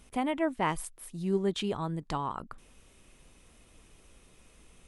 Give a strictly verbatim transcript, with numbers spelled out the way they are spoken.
Senator Vest's eulogy on the dog.